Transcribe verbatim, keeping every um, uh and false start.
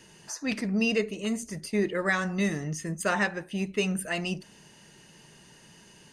We could meet at the Institute around noon since I have a few things I need to